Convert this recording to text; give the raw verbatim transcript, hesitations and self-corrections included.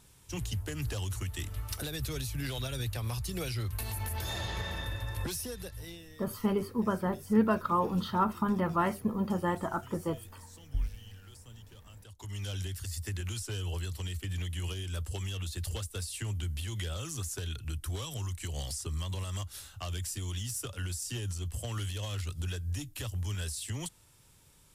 qui peinent à recruter. La météo à l'issue du journal avec un mardi nuageux. Le ciel est... Das Fell ist oberseits silbergrau und scharf von der weißen Unterseite abgesetzt. Communal d'électricité des Deux-Sèvres vient en effet d'inaugurer la première de ces trois stations de biogaz, celle de Thouars en l'occurrence. Main dans la main avec Seolis, le C I E D S prend le virage de la décarbonation.